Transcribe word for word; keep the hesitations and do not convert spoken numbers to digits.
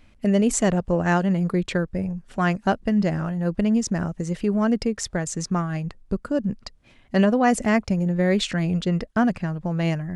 And then he set up a loud and angry chirping, flying up and down and opening his mouth as if he wanted to express his mind, but couldn't, and otherwise acting in a very strange and unaccountable manner.